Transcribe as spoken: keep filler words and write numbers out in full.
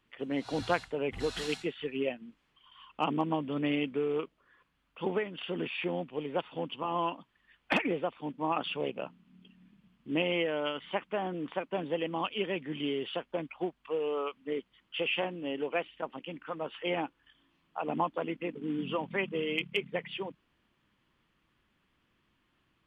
créer contact avec l'autorité syrienne, à un moment donné, de trouver une solution pour les affrontements, les affrontements à Souaïda. Mais euh, certains, certains éléments irréguliers, certaines troupes euh, des Tchétchènes et le reste, enfin qui ne connaissent rien à la mentalité de nous ont fait des exactions